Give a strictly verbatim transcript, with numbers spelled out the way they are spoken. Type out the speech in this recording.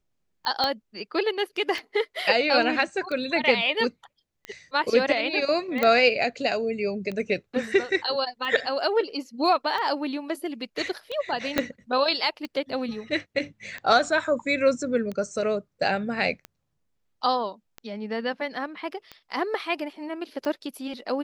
اه آه، كل الناس كده. ايوه انا اول حاسه يوم كلنا ورق كده عنب، وت... محشي ورق وتاني عنب يوم وفراخ. بواقي اكل اول يوم كده كده. بالظبط، او بعد او اول اسبوع بقى، اول يوم بس اللي بيتطبخ فيه، وبعدين بواقي الاكل بتاعت اول يوم. اه صح، وفي الرز بالمكسرات ده اهم حاجه. اه يعني ده ده فعلا اهم حاجه. اهم حاجه ان احنا نعمل فطار كتير اول